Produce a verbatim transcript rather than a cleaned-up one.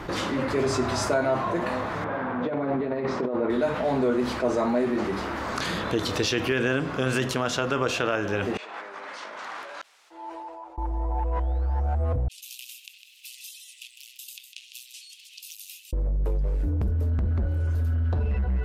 İlk yarı sekiz tane attık. Cemal'in gene ekstralarıyla on dörde iki kazanmayı bildik. Peki teşekkür ederim. Önümüzdeki maçlarda başarılar dilerim.